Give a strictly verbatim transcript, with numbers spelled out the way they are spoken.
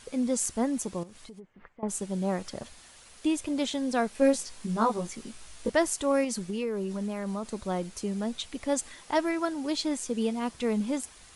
indispensable to the success of a narrative. These conditions are first, novelty. The best stories weary when they are multiplied too much because everyone wishes to be an actor in his